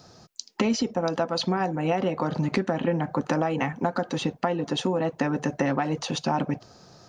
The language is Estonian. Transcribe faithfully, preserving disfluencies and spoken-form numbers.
Teisipäeval tabas maailma järjekordne küberrünnakute laine, nakatusid paljude suurettevõtete ja valitsuste arvutid.